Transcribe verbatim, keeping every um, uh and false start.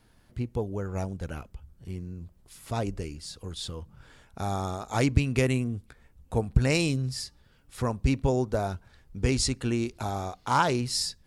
People were rounded up in five days or so. Uh, I've been getting complaints from people that basically uh, ICE